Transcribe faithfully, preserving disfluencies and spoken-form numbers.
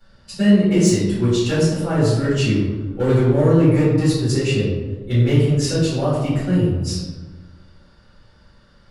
then is it which justifies virtue or the morally good disposition in making such lofty claims?